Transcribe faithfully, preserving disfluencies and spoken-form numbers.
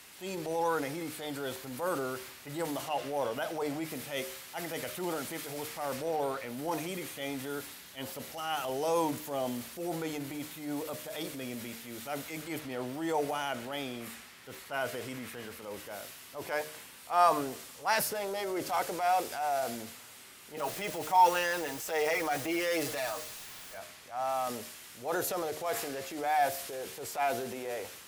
steam boiler and a heat exchanger as converter to give them the hot water. That way we can take, I can take a two hundred fifty horsepower boiler and one heat exchanger and supply a load from four million B T U up to eight million B T U. So it gives me a real wide range to size that heat exchanger for those guys. Okay. Um, last thing maybe we talk about, um, you know, people call in and say, hey, my D A's down. Yeah. Um, what are some of the questions that you ask to, to size a D A?